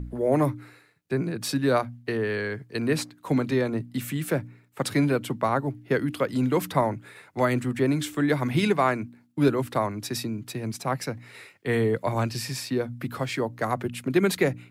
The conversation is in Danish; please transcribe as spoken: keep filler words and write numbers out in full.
Warner, den tidligere øh, næstkommanderende i FIFA fra Trinidad og Tobago, her ytrer i en lufthavn, hvor Andrew Jennings følger ham hele vejen ud af lufthavnen til, sin, til hans taxa, øh, og han til sidst siger, because you're garbage. Men det, man skal